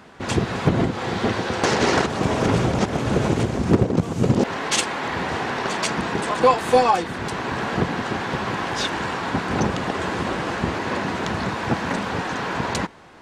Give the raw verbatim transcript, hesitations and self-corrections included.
I've got five.